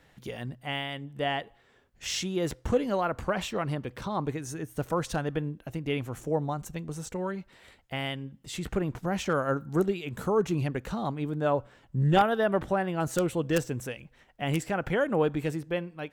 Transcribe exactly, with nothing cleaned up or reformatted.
again, and that she is putting a lot of pressure on him to come because it's the first time they've been, I think, dating for four months, I think was the story. And she's putting pressure or really encouraging him to come, even though none of them are planning on social distancing. And he's kind of paranoid because he's been like